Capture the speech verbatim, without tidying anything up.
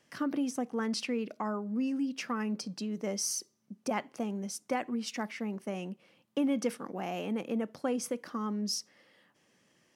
companies like Lend Street are really trying to do this debt thing, this debt restructuring thing in a different way, in a, in a place that comes